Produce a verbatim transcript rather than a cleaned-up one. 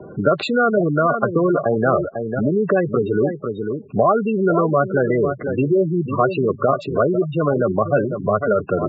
దక్షిణాన ఉన్న అటోల్ అయిన మినికాయ్ ప్రజలు ప్రజలు మాల్దీవులలో మాట్లాడే విదేహీ భాష యొక్క వైవిధ్యమైన మహల్ మాట్లాడతారు.